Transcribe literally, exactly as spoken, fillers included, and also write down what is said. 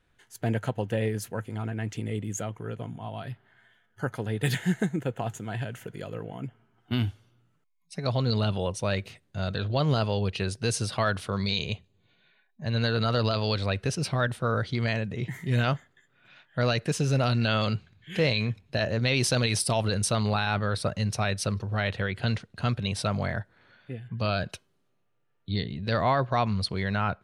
spend a couple days working on a nineteen eighties algorithm while I percolated the thoughts in my head for the other one. Mm. It's like a whole new level. It's like uh, there's one level which is this is hard for me, and then there's another level which is like this is hard for humanity, you know, or like this is an unknown thing that maybe somebody solved it in some lab or so inside some proprietary country, company somewhere. Yeah. But you, there are problems where you're not